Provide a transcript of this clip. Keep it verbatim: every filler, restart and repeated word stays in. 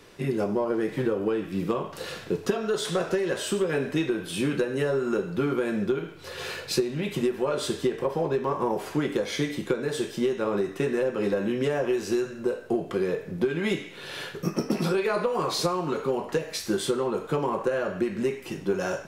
Et la mort a vaincu, le roi est vivant. Le thème de ce matin, la souveraineté de Dieu, Daniel deux, vingt-deux. C'est lui qui dévoile ce qui est profondément enfoui et caché, qui connaît ce qui est dans les ténèbres, et la lumière réside auprès de lui. Regardons ensemble le contexte selon le commentaire biblique de la